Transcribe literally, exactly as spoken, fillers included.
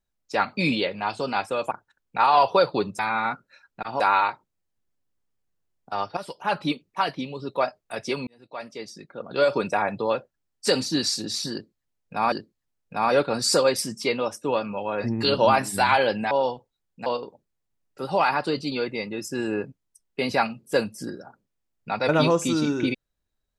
讲预言啊，说哪时候发，然后会混杂，然后答，呃，他说他的题他的题目是关呃节目名是关键时刻嘛，就会混杂很多政事时事，然后然后有可能是社会事件，或者做某个人割喉案杀人，然后然后可是后来他最近有一点就是偏向政治啊，然后在批批批批。